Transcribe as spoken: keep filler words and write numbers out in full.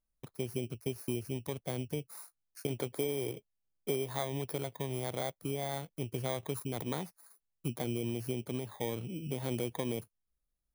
porque siento que sí es importante. Siento que he dejado mucho la comida rápida, he empezado a cocinar más y también me siento mejor dejando de comer.